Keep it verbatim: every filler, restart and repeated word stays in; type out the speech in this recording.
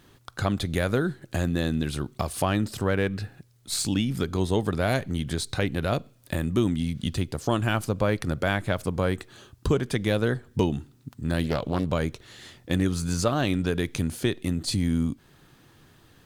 come together, and then there's a, a fine threaded sleeve that goes over that, and you just tighten it up, and boom, you, you take the front half of the bike and the back half of the bike, put it together, boom, now you got one bike. And it was designed that it can fit into